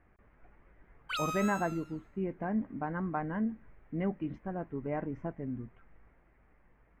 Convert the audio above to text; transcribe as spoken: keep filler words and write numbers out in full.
Ordenagailu guztietan, banan-banan, neuk instalatu behar izaten dut.